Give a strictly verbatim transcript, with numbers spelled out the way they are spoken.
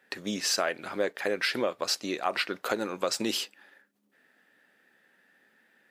Devis sein. Da haben wir keinen Schimmer, was die anstellen können und was nicht.